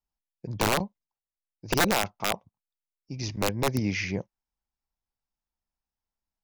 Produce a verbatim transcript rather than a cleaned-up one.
Ddwa d yir leɛqer i izemren ad yejji.